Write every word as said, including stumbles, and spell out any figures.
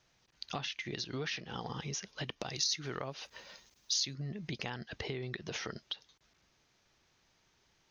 Austria's Russian allies, led by Suvorov, soon began appearing at the front.